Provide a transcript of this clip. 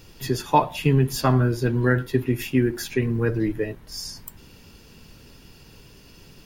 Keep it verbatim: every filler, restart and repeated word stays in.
It has hot, humid summers and relatively few extreme weather events.